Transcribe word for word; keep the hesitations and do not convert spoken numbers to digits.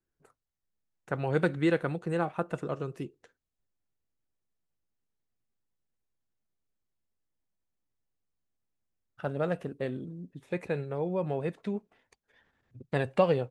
كان موهبة كبيرة، كان ممكن يلعب حتى في الأرجنتين. خلي بالك ال- ال- الفكرة ان هو موهبته كانت طاغية.